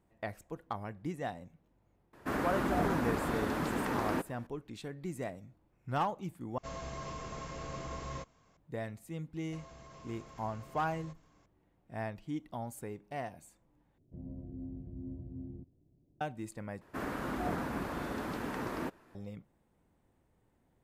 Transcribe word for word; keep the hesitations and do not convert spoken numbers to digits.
export our design. For example, let's say this is our sample t-shirt design. Now if you want, then simply click on File and hit on Save As. At this time I name